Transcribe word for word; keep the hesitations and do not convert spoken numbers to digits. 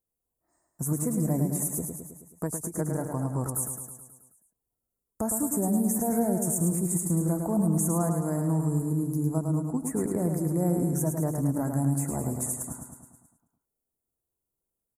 Звучит героически, почти как драконоборцы. По сути, они сражаются с мифическими драконами, сваливая новые религии в одну кучу и объявляя их заклятыми врагами человечества.